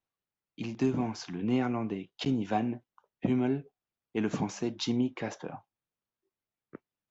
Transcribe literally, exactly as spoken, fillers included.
Il devance le Néerlandais Kenny van Hummel et le Français Jimmy Casper.